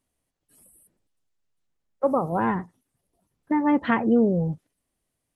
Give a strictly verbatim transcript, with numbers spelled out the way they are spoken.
ก็บอกว่านั่งไหว้พระอยู่